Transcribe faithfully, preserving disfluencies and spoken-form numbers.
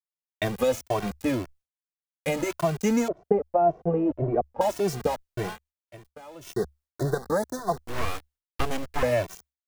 and verse forty-two. And they continued steadfastly in the apostles' doctrine and fellowship, in the breaking of bread, and in prayers.